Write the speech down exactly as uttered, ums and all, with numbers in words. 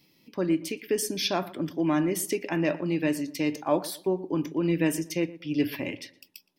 Politikwissenschaft und Romanistik an der Universität Augsburg und Universität Bielefeld.